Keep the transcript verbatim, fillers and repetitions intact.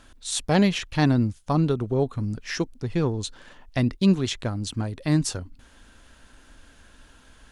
Spanish cannon thundered welcome that shook the hills, and English guns made answer.